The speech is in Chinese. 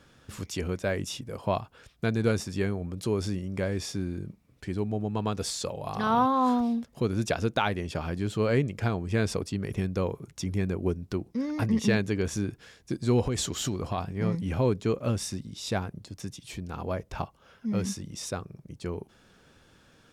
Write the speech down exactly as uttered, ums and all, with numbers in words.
结合在一起的话，那那段时间我们做的事情应该是比如说摸摸妈妈的手啊、哦、或者是假设大一点小孩就说哎，你看我们现在手机每天都有今天的温度、嗯、啊，你现在这个是如果会数数的话，你以后就二十以下你就自己去拿外套、嗯、二十以上你就